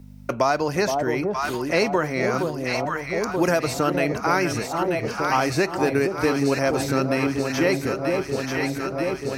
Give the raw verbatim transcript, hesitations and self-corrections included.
Bible history, Bible history Abraham, Abraham would have a son named Isaac. Isaac then, then would have a son named Jacob.